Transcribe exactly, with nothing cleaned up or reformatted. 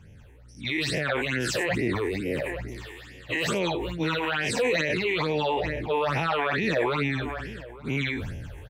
You have incentive in there. And so when I say that, you go, well, how do I do that? Well, you, you